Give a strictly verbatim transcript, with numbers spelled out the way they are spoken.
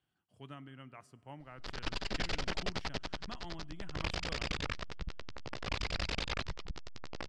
خودم ببینم دست پام قطع شد، چه میدونم کور شم، من آمادگی همه چی دارم.